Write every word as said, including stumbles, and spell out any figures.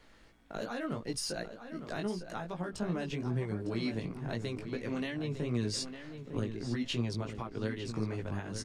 I, I don't know. It's I, I don't. Know. I don't. I have a hard time imagining Gloomhaven waving. I think when anything is like reaching as much popularity as Gloomhaven has,